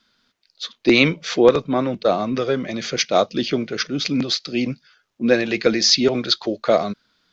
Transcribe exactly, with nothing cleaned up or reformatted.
Zudem fordert man unter anderem eine Verstaatlichung der Schlüsselindustrien und eine Legalisierung des Coca an.